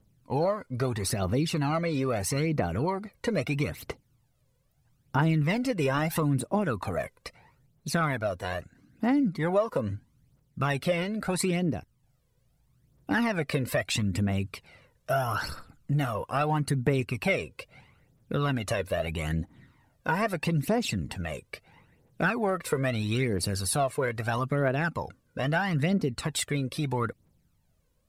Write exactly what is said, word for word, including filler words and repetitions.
Or go to salvation army u s a dot org to make a gift. I invented the iPhone's autocorrect. Sorry about that. And you're welcome. By Ken Cosienda. I have a confection to make. Ugh, no, I want to bake a cake. Let me type that again. I have a confession to make. I worked for many years as a software developer at Apple, and I invented touchscreen keyboard.